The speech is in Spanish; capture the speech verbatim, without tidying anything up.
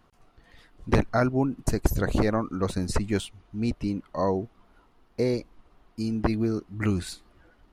Del álbum se extrajeron los sencillos "Meeting" ou e "In the Wild Blues".